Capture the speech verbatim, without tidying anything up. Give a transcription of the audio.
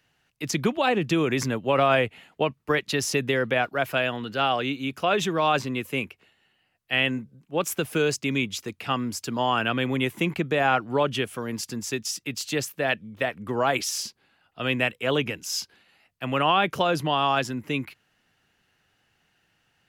It's a good way to do it, isn't it? What I what Brett just said there about Rafael Nadal. You, you close your eyes and you think, and what's the first image that comes to mind? I mean, when you think about Roger, for instance, it's it's just that that grace. I mean, that elegance. And when I close my eyes and think